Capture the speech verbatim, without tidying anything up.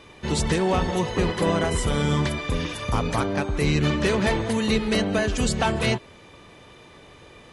Teu amor, teu coração, abacateiro, teu recolhimento é justamente